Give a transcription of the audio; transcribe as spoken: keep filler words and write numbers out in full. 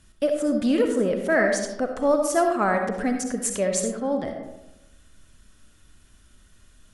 It flew beautifully at first, but pulled so hard the prince could scarcely hold it.